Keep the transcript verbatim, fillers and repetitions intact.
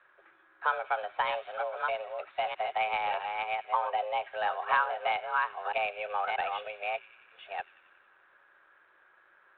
coming from the same smooth and success that they have on that next level? How is that? What gave you motivation? Yep.